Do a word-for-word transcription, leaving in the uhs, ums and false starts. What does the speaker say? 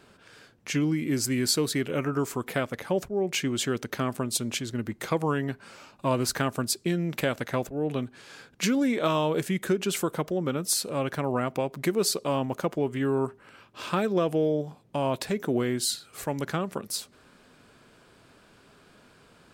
Julie is the associate editor for Catholic Health World. She was here at the conference, and she's going to be covering uh, this conference in Catholic Health World. And Julie, uh, if you could, just for a couple of minutes uh, to kind of wrap up, give us um, a couple of your high-level uh, takeaways from the conference.